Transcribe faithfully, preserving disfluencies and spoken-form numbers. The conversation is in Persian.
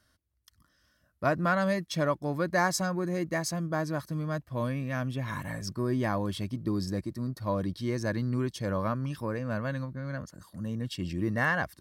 بعد منم هی چرا قوه دستم بود، هی دستم بعضی وقتا میومد پایین، همینجوری هر از گاهی یواشکی دزدکی تو اون تاریکی یه ذره نور چراغم میخوره. این من نگاه میکنم مثلا خونه اینا چه جوری نرفت.